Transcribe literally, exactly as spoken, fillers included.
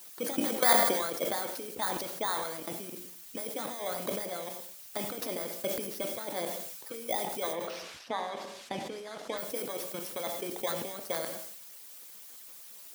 Pick up your breadboard about two pounds of flour and you make a hole in the middle and put in it a piece of butter, three egg yolks, salt, and three or four tablespoons full of lukewarm water.